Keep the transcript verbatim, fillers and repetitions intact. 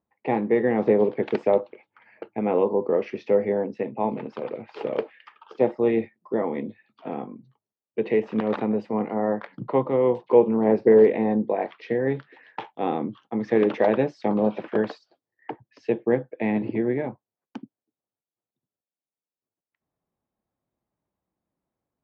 gotten bigger, and I was able to pick this up at my local grocery store here in Saint Paul, Minnesota. So it's definitely growing. Um, the tasting notes on this one are cocoa, golden raspberry, and black cherry. Um, I'm excited to try this, so I'm gonna let the first sip rip, and here we go.